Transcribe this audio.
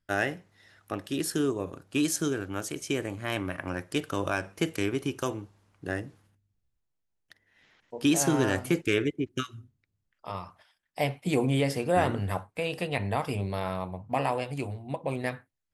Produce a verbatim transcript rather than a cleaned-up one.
Đấy. Còn kỹ sư của kỹ sư là nó sẽ chia thành hai mảng là kết cấu à, thiết kế với thi công. Đấy. Kỹ sư là À, thiết kế với thi công. ờ. Em ví dụ như giả sử cái là Đấy. mình học cái cái ngành đó thì mà, mà bao lâu em, ví dụ mất bao nhiêu năm?